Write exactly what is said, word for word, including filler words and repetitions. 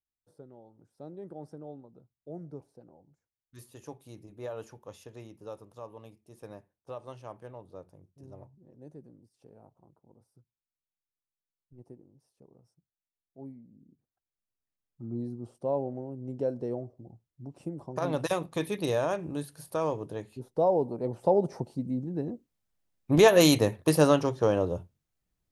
sene olmuş. Sen diyorsun ki on sene olmadı. on dört sene olmuş. Liste çok iyiydi. Bir ara çok aşırı iyiydi. Zaten Trabzon'a gittiği sene. Trabzon şampiyon oldu zaten gittiği zaman. E, ne dedim Visca ya kanka burası. Ne dedim Visca burası. Oy. Luis Gustavo mu? Nigel de Jong mu? Bu kim kanka? Kanka De Jong kötüydü ya. Luis Gustavo bu direkt. Gustavo'dur. Ya Gustavo da çok iyi değildi de. Bir ara iyiydi. Bir sezon çok iyi oynadı.